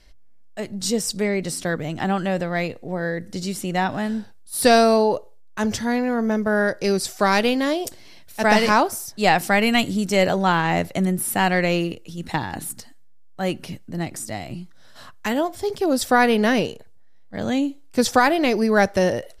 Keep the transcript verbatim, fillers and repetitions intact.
uh, just very disturbing. I don't know the right word. Did you see that one? So I'm trying to remember. It was Friday night Friday, at the house? Yeah, Friday night he did a live, and then Saturday he passed, like the next day. I don't think it was Friday night. Really? Because Friday night we were at the